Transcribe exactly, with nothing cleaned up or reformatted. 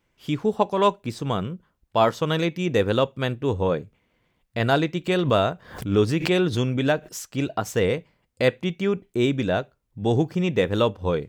শিশুসকলক কিছুমান পাৰ্চনেলিটি ডেভেলপমেণ্টো হয়, এনালিটিকেল বা লজিকেল যোনবিলাক স্কিল আছে এপ্টিটিউড এইবিলাক বহুখিনি ডেভেলপ হয়